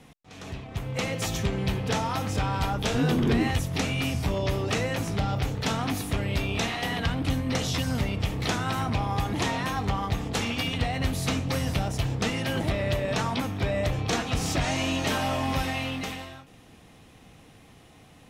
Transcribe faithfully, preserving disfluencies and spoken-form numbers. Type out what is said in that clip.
It's true, dogs are the best people. His love comes free and unconditionally. Come on, how long do you let him sleep with us? Little head on the bed, but you say no way now.